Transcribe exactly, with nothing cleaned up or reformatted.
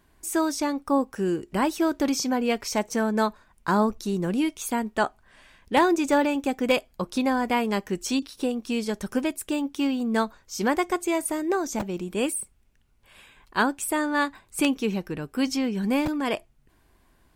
ソーシャン航空代表取締役社長の青木則之さんと、ラウンジ常連客で沖縄大学地域研究所特別研究員の島田克也さんのおしゃべりです。青木さんはせんきゅうひゃくろくじゅうよねん生まれ。